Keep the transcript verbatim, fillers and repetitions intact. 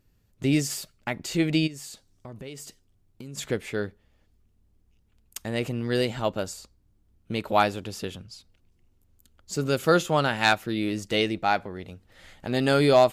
These activities are based in Scripture, and they can really help us make wiser decisions. So the first one I have for you is daily Bible reading. And I know you all